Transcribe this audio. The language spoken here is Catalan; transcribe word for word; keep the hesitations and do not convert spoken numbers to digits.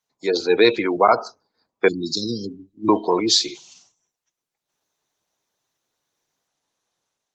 i esdevé piruvat per mitjà del glucolici.